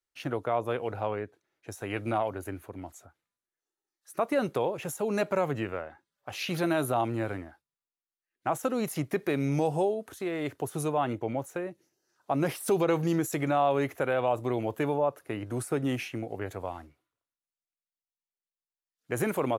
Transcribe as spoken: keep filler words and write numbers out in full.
dokázali odhalit, že se jedná o dezinformace. Snad jen to, že jsou nepravdivé a šířené záměrně. Následující typy mohou při jejich posuzování pomoci a nechcou varovnými signály, které vás budou motivovat k jejich důslednějšímu ověřování. Dezinformace